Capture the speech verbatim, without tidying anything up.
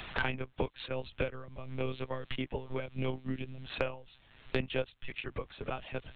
kind of book sells better among those of our people who have no root in themselves than just picture books about heaven?